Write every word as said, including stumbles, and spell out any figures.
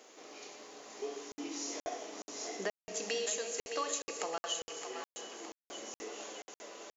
Да тебе еще цветочки положи.